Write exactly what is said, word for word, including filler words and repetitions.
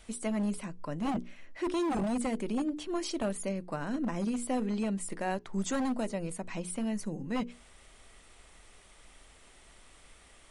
일상은 이 사건은 흑인 용의자들인 티모시 러셀과 말리사 윌리엄스가 도주하는 과정에서 발생한 소음을